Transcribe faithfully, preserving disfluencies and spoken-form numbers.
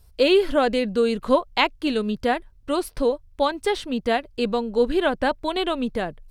এই হ্রদের দৈর্ঘ্য এক কিলোমিটার, প্রস্থ পঞ্চাশ মিটার এবং গভীরতা পনেরো মিটার।